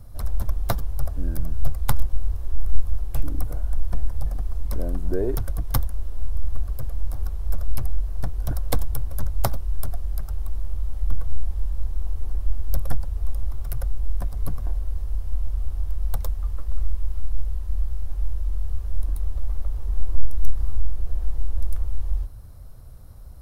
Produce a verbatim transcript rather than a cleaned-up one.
Wednesday.